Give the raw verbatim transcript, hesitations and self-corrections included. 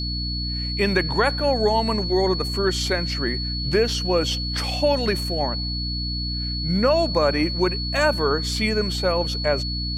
In the Greco-Roman world of the first century, this was totally foreign. Nobody would ever see themselves as